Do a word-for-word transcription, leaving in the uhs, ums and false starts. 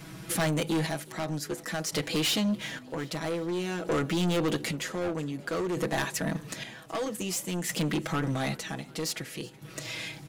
find that you have problems with constipation or diarrhea or being able to control when you go to the bathroom. All of these things can be part of myotonic dystrophy.